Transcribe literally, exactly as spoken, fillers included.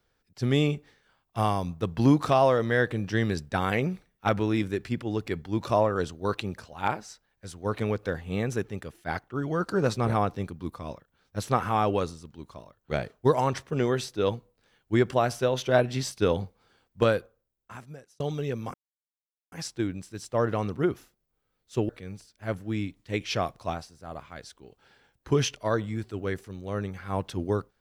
To me, um, the blue-collar American dream is dying. I believe that people look at blue-collar as working class, as working with their hands. They think of factory worker. That's not yeah. how I think of blue-collar. That's not how I was as a blue-collar. Right. We're entrepreneurs still. We apply sales strategies still. But I've met so many of my, my students that started on the roof. So have we take shop classes out of high school, pushed our youth away from learning how to work